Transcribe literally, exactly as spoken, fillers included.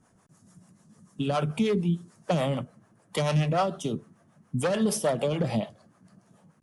ਲੜਕੇ ਦੀ ਭੈਣ ਕੈਨੇਡਾ ਚ ਵੈਲ ਸੈਟਲਡ ਹੈ